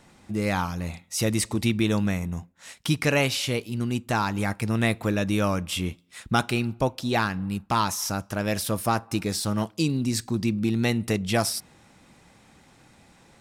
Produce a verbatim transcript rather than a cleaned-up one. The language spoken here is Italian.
ideale, sia discutibile o meno. Chi cresce in un'Italia che non è quella di oggi, ma che in pochi anni passa attraverso fatti che sono indiscutibilmente già